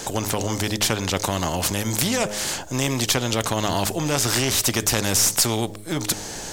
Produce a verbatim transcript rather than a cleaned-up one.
Grund, warum wir die Challenger Corner aufnehmen. Wir nehmen die Challenger Corner auf, um das richtige Tennis zu